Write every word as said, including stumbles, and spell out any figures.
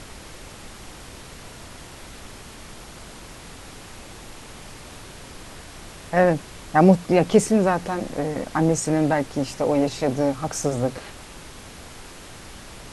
Evet. Ya, mut ya kesin zaten e, annesinin belki işte o yaşadığı haksızlık